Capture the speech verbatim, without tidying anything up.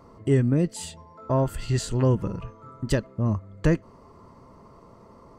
image of his lover. Chat. Oh, take